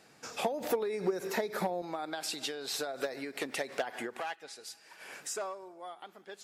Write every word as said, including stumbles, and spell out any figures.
hopefully with take-home uh, messages uh, that you can take back to your practices. So uh, I'm from Pittsburgh.